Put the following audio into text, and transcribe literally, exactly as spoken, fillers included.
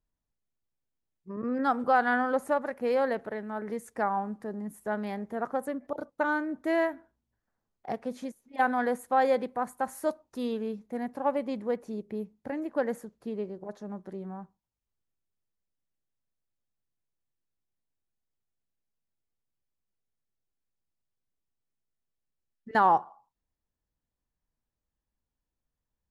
Mm, No, guarda, non lo so perché io le prendo al discount, onestamente. La cosa importante è che ci siano le sfoglie di pasta sottili. Te ne trovi di due tipi. Prendi quelle sottili che cuociono prima. No,